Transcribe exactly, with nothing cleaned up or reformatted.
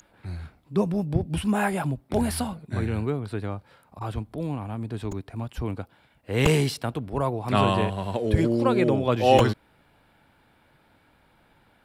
너 뭐 뭐 무슨 마약이야? 뭐 뽕했어? 네. 막 이러는 거예요. 그래서 제가 아 전 뽕은 안 합니다. 저 그 대마초. 그러니까 에이씨 난 또 뭐라고 하면서 아, 이제 되게 쿨하게 넘어가 주시고. 어.